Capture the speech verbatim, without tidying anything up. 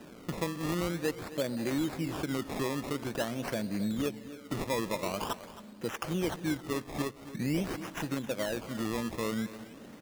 Von Ihnen wächst beim Lesen dieser Motion sozusagen sein wie mir. Ich war überrascht, dass Kinderspielplätze nicht zu den Bereichen gehören sollen,